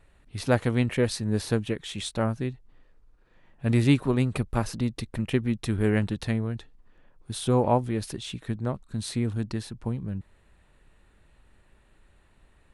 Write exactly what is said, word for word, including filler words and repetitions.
his lack of interest in the subject she started, and his equal incapacity to contribute to her entertainment was so obvious that she could not conceal her disappointment.